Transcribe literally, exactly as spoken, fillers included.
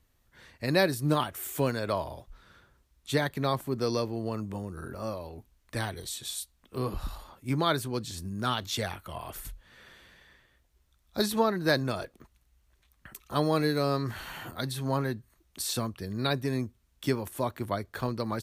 And that is not fun at all. Jacking off with a level one boner. Oh, that is just, ugh. You might as well just not jack off. I just wanted that nut. I wanted, um, I just wanted something. And I didn't give a fuck if I cummed on my